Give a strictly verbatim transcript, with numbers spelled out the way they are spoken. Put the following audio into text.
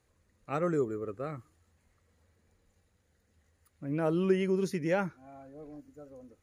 ಆರೋಳಿ ಹೋಬಳಿ ಬರುತ್ತಾ? ಇನ್ನು ಅಲ್ಲೂ ಈಗ ಉದುರಿಸಿದ್ಯಾ? ಒಂದು